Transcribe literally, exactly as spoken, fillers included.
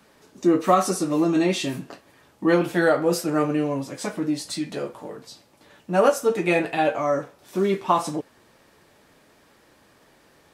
through a process of elimination, we're able to figure out most of the Roman numerals except for these two do chords. Now let's look again at our three possible